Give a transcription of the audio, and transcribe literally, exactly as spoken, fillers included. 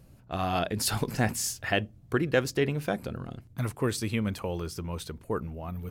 Uh, and so that's had pretty devastating effect on Iran. And, of course, the human toll is the most important one with